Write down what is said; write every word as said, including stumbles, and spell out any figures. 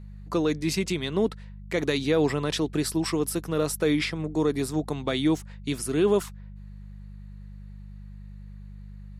Около десяти минут, когда я уже начал прислушиваться к нарастающим в городе звукам боев и взрывов,